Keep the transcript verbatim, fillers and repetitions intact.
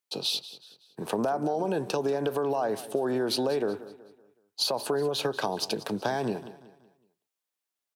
And from that moment until the end of her life, four years later, suffering was her constant companion.